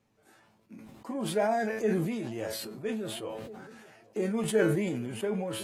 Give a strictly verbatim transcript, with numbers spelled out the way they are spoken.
cruzar ervilhas, veja só. E no jardim, nós